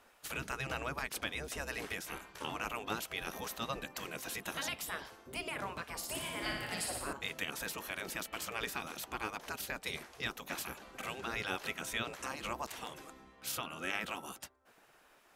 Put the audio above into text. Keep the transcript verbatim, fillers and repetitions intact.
Trata de una nueva experiencia de limpieza. Ahora Rumba aspira justo donde tú necesitas. Alexa, dile a Rumba que aspire delante del sofá. Y te hace sugerencias personalizadas para adaptarse a ti y a tu casa. Rumba y la aplicación iRobot Home. Solo de iRobot.